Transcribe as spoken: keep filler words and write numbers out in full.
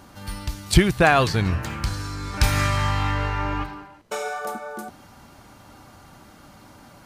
two thousand.